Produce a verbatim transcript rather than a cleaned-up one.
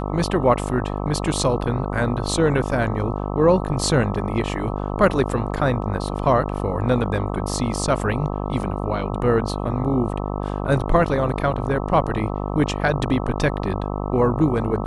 Mister Watford, Mister Sultan, and Sir Nathaniel were all concerned in the issue, partly from kindness of heart, for none of them could see suffering, even of wild birds, unmoved, and partly on account of their property, which had to be protected, or ruin would